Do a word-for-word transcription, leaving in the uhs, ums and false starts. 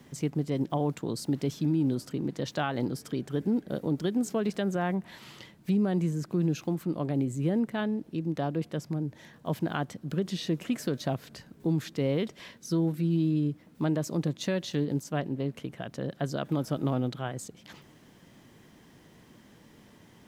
passiert mit den Autos, mit der Chemieindustrie, mit der Stahlindustrie. Dritten, und drittens wollte ich dann sagen, wie man dieses grüne Schrumpfen organisieren kann, eben dadurch, dass man auf eine Art britische Kriegswirtschaft umstellt, so wie man das unter Churchill im Zweiten Weltkrieg hatte, also ab neunzehnhundertneununddreißig.